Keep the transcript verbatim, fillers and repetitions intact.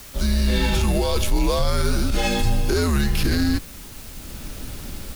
These watchful eyes, every case.